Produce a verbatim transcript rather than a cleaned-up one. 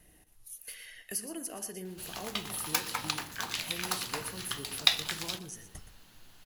Es wurde uns außerdem vor Augen geführt, wie abhängig wir vom Flugverkehr geworden sind.